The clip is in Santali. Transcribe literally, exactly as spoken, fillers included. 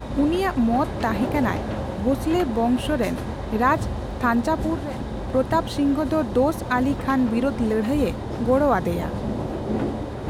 ᱩᱱᱤᱭᱟᱜ ᱢᱚᱛ ᱛᱟᱦᱮᱸᱠᱟᱱᱟ ᱵᱷᱳᱸᱥᱞᱮ ᱵᱚᱝᱥᱚ ᱨᱮᱱ ᱨᱟᱡᱽ ᱛᱷᱟᱧᱡᱟᱵᱷᱩᱨ ᱨᱮᱱ ᱯᱨᱚᱛᱟᱯ ᱥᱤᱝᱦᱚ ᱫᱚ ᱫᱳᱥ ᱟᱞᱤ ᱠᱷᱟᱱ ᱵᱤᱨᱩᱫᱷ ᱞᱟᱹᱲᱦᱟᱹᱭᱮ ᱜᱚᱲᱚ ᱟᱫᱮᱭᱟ ᱾